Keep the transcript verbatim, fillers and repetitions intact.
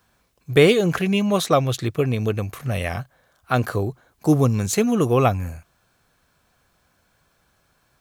बे ओंख्रिनि मस्ला-मस्लिफोरनि मोदोमफ्रुनाया आंखौ गुबुन मोनसे मुलुगाव लाङो।